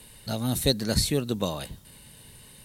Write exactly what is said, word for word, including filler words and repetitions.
L'avant fait de la sueur de boy.